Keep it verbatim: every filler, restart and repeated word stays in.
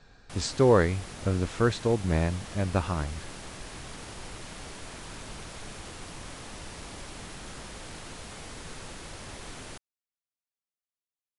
The Story of the First Old Man and the Hind.